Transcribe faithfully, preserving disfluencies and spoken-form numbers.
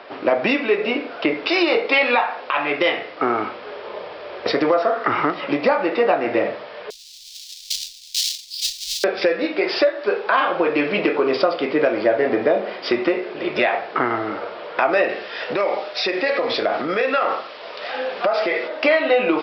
La Bible dit que qui était là en Éden? Uh. Est-ce que tu vois ça? Uh-huh. Le diable était dans Éden. Ça dit que cet arbre de vie de connaissance qui était dans le jardin d'Éden, c'était le diable. Uh. Amen. Donc, c'était comme cela. Maintenant, parce que quel est le